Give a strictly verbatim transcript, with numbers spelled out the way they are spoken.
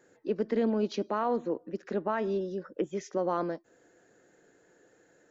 і, витримуючи паузу, відкриває їх зі словами: